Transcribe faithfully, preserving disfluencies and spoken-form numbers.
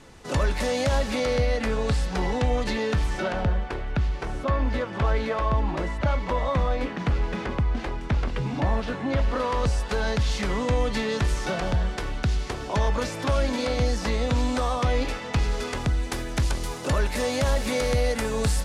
Только я верю, сбудется сон, где вдвоем мы с тобой. Может, мне просто чудится образ твой неземной. Только я верю.